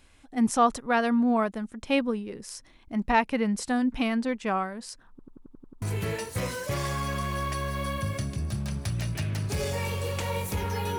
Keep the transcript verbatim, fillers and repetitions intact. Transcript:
and salt it rather more than for table use, and pack it in stone pans or jars.